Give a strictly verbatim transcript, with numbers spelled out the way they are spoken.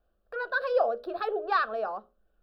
ก็เราต้องให้โยคิดให้ทุกอย่างเลยเหรอ